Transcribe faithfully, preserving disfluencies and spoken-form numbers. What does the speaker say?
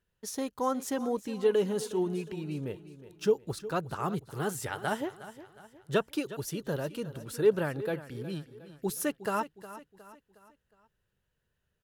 ऐसे कौन से मोती जड़े हैं सोनी टीवी में जो उसका दाम इतना ज्यादा है, जबकि उसी तरह के दूसरे ब्रांड का टीवी उससे का